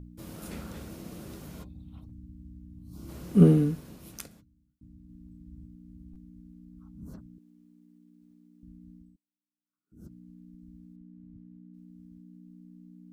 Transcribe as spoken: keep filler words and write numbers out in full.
Mhm.